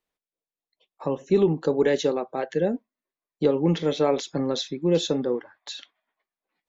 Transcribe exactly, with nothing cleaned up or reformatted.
El fil·lum que voreja la pàtera i alguns ressalts en les figures són daurats.